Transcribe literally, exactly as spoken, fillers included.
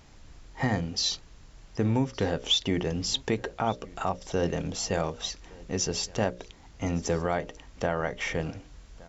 Hence, the move to have students pick up after themselves is A step in the right direction.